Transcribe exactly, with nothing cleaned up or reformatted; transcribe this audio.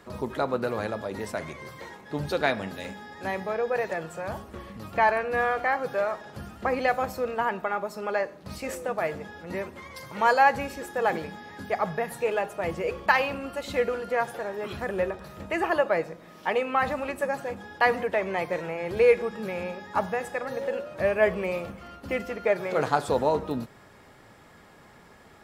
कुठला बदल व्हायला पाहिजे सांगितलं. तुमचं काय म्हणणं आहे? नाही, बरोबर आहे त्यांचं. कारण काय होतं, पहिल्यापासून लहानपणापासून मला शिस्त पाहिजे. म्हणजे मला जी शिस्त लागली की अभ्यास केलाच पाहिजे, एक टाईमचं शेड्यूल जे असतं ना, जे ठरलेलं ते झालं पाहिजे. आणि माझ्या मुलीचं कसं आहे, टाइम टू टाइम नाही करणे, लेट उठणे, अभ्यास कर म्हणजे तर रडणे, चिडचिड करणे. पण हा स्वभाव तुम